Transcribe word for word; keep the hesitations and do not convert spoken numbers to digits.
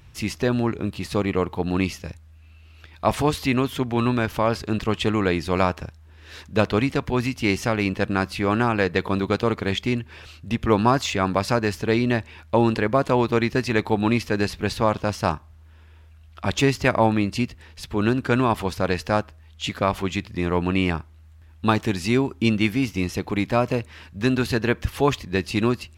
sistemul închisorilor comuniste. A fost ținut sub un nume fals într-o celulă izolată. Datorită poziției sale internaționale de conducător creștin, diplomați și ambasade străine au întrebat autoritățile comuniste despre soarta sa. Acestea au mințit spunând că nu a fost arestat, ci că a fugit din România. Mai târziu, indivizi din securitate, dându-se drept foști deținuți,